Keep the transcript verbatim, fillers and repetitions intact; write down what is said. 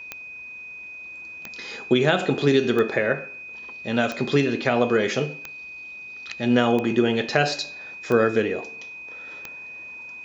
We have completed the repair, and I've completed the calibration, and now we'll be doing a test for our video.